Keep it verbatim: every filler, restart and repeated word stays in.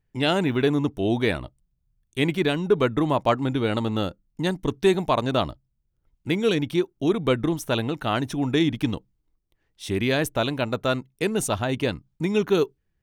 ഞാൻ ഇവിടെ നിന്ന് പോവുകയാണ്. എനിക്ക് രണ്ട് ബെഡ്റൂം അപ്പാട്ട്മെന്റ് വേണമെന്ന് ഞാൻ പ്രത്യേകം പറഞ്ഞതാണ്, നിങ്ങൾ എനിക്ക് ഒരു ബെഡ്റൂം സ്ഥലങ്ങൾ കാണിച്ചുകൊണ്ടേയിരിക്കുന്നു. ശരിയായ സ്ഥലം കണ്ടെത്താൻ എന്നെ സഹായിക്കാൻ നിങ്ങൾക്ക്